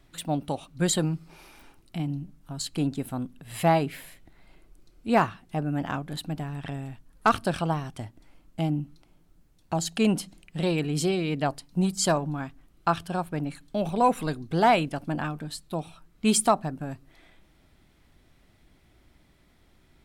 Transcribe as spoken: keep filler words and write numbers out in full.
Ik vond toch Bussum. En als kindje van vijf, ja, hebben mijn ouders me daar uh, achtergelaten. En als kind realiseer je dat niet zo, maar achteraf ben ik ongelooflijk blij dat mijn ouders toch die stap hebben